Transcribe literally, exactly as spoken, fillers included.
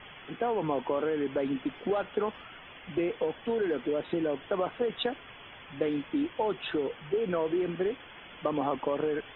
Entonces vamos a correr el veinticuatro de octubre, lo que va a ser la octava fecha. Veintiocho de noviembre vamos a correr